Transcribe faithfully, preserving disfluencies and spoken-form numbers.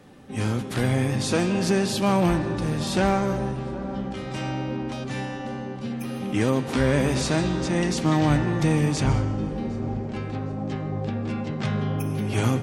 Your presence is my one desire. Your presence is my one desire. Your